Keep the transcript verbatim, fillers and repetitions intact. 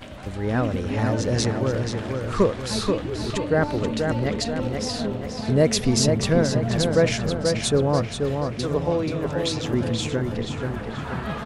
of reality has, as it were, hooks, which grapple it to the next piece, the next piece in turn has pressure, and so on, so on, till the whole universe is reconstructed.